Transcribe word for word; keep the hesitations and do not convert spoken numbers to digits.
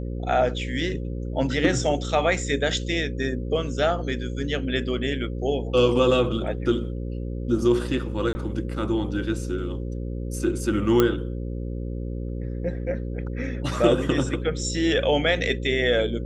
à tuer. On dirait son travail, c'est d'acheter des bonnes armes et de venir me les donner, le pauvre. Euh, voilà, Ouais, de du coup. les offrir voilà, comme des cadeaux, on dirait, c'est euh, c'est c'est le Noël. Bah oui, c'est comme si Omen était euh, le